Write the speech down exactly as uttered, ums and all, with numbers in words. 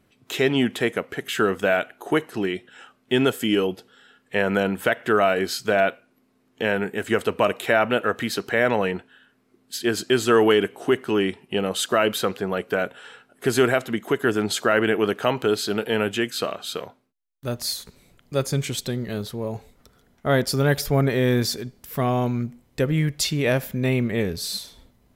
can you take a picture of that quickly in the field and then vectorize that? And if you have to butt a cabinet or a piece of paneling, is is there a way to quickly, you know, scribe something like that? Because it would have to be quicker than scribing it with a compass in, in a jigsaw. So that's that's interesting as well. All right, so the next one is from W T F Name Is.